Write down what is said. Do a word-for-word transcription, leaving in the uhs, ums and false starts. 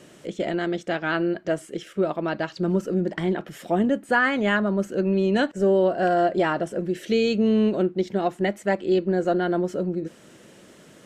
Ich erinnere mich daran, dass ich früher auch immer dachte, man muss irgendwie mit allen auch befreundet sein, ja, man muss irgendwie, ne, so, äh, ja, das irgendwie pflegen und nicht nur auf Netzwerkebene, sondern man muss irgendwie